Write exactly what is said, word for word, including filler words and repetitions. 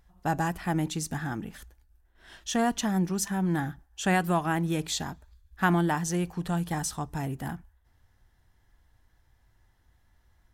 و بعد همه چیز به هم ریخت. شاید چند روز هم نه، شاید واقعاً یک شب، همان لحظه کوتاهی که از خواب پریدم.